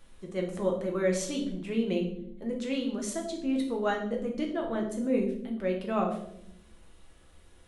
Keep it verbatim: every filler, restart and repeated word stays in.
The Dim thought they were asleep and dreaming, and the dream was such a beautiful one that they did not want to move and break it off.